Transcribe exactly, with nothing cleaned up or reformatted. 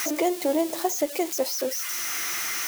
كانت ولات خاصة كان سفسوس.